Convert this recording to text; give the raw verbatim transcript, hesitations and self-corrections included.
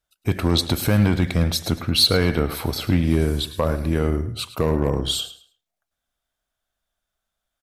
It was defended against the Crusader for three years by Leo Sgouros.